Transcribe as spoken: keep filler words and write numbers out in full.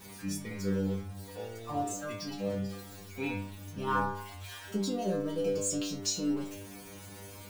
these things are all oh, so intertwined. Mm. Yeah. I think you made a really good distinction too with